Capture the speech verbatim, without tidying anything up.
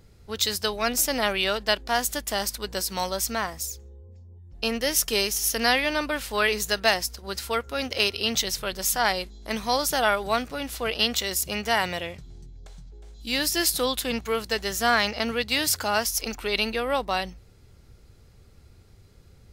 which is the one scenario that passed the test with the smallest mass. In this case, scenario number four is the best, with four point eight inches for the side and holes that are one point four inches in diameter. Use this tool to improve the design and reduce costs in creating your robot.